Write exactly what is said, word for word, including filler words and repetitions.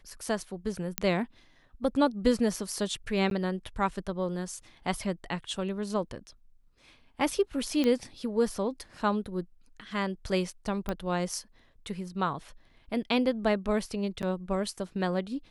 successful business there, but not business of such preeminent profitableness as had actually resulted. As he proceeded, he whistled, hummed with hand placed trumpet-wise to his mouth, and ended by bursting into a burst of melody